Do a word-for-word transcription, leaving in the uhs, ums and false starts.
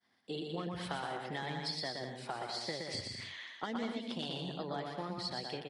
eight one five, nine seven five six. I'm Evie Kane, a lifelong psychic